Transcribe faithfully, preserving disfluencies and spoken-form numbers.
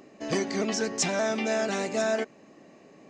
Here comes a time that I gotta